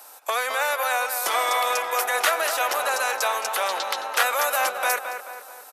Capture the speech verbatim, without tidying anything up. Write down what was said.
Hoy me voy al sol porque yo me llamo desde el downtown. Debo despertar.